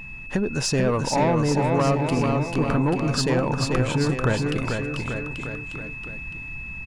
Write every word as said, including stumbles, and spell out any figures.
Prohibit the sale of all native wild game, promote the sale of preserved bred game.